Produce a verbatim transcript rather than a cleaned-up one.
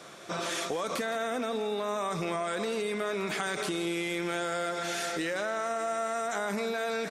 وكان الله عليما حكيما. يا